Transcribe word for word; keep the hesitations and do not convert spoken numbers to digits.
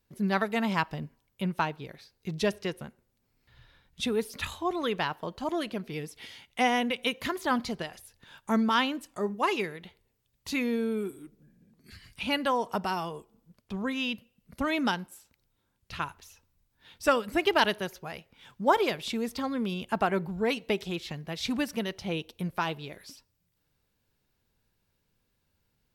It's never going to happen in five years. It just isn't. She was totally baffled, totally confused. And it comes down to this. Our minds are wired to handle about three, three months tops. So think about it this way. What if she was telling me about a great vacation that she was going to take in five years?